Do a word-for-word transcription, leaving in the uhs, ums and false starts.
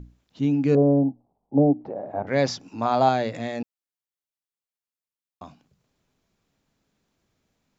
hingga Res Malay and